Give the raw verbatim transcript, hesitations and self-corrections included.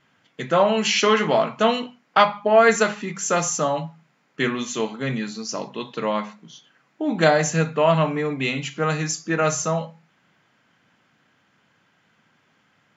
Então, show de bola. Então, após a fixação pelos organismos autotróficos, o gás retorna ao meio ambiente pela respiração